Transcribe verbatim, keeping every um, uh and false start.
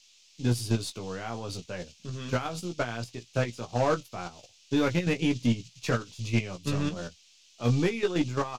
this is his story. I wasn't there. Mm-hmm. Drives to the basket, takes a hard foul. He's like in an empty church gym somewhere. Mm-hmm. Immediately drop